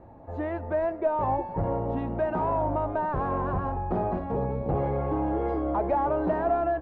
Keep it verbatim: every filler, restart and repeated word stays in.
She's been gone, she's been on my mind. I got a letter